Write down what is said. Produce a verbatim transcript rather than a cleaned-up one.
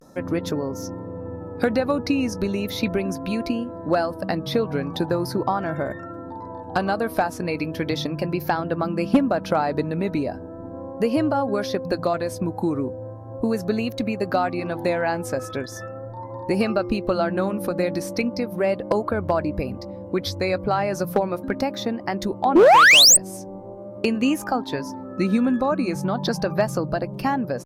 rituals. Her devotees believe she brings beauty, wealth, and children to those who honor her. Another fascinating tradition can be found among the Himba tribe in Namibia. The Himba worship the goddess Mukuru, who is believed to be the guardian of their ancestors. The Himba people are known for their distinctive red ochre body paint, which they apply as a form of protection and to honor their goddess. In these cultures, the human body is not just a vessel but a canvas